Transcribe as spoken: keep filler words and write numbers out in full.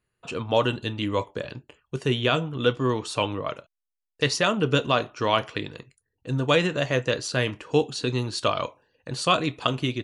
a modern indie rock band with a young liberal songwriter. They sound a bit like Dry Cleaning, in the way that they have that same talk singing style and slightly punky